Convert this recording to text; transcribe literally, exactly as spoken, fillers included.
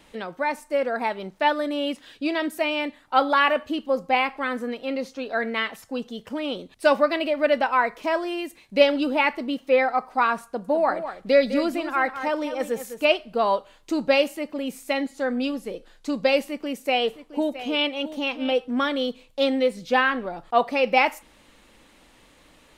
arrested or having felonies. You know what I'm saying? A lot of people's backgrounds in the industry are not squeaky clean. So if we're going to get rid of the R. Kellys, then you have to be fair across the board. The board. They're, They're using, using R. Kelly, Kelly as a as scapegoat a... to basically censor music, to basically say basically who say, can and who can't can. make money in this genre. Okay, that's